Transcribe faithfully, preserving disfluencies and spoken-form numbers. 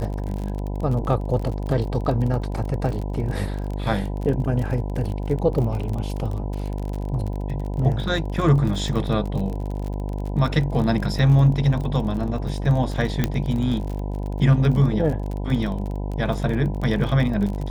あの学校建てたりとか港建てたりっていう、はい、現場に入ったりっていうこともありましたが、うんね、国際協力の仕事だと、まあ、結構何か専門的なことを学んだとしても最終的にいろんな分野、ね、分野をやらされる、まあ、やる羽目になるって